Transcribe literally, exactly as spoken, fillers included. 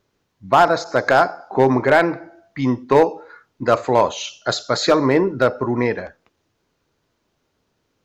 Va destacar com gran pintor de flors, especialment de prunera.